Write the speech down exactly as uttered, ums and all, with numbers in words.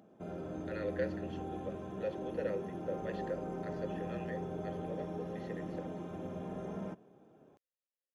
En el cas que ens ocupa, l'escut heràldic del Baix Camp, excepcionalment, es troba oficialitzat.